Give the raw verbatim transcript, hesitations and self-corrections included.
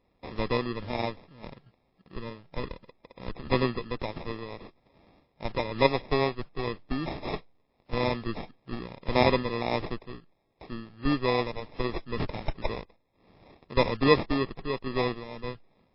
and I don't even have, um, you know, I, I can barely look out for the, I've got a level four Restored Boost, and this, the, uh, an item that allows her to, to reroll on her first miscast result. And I do have to do with the two up result, Your Honor.